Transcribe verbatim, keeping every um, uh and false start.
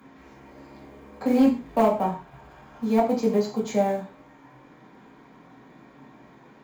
Клип папа, я по тебе скучаю.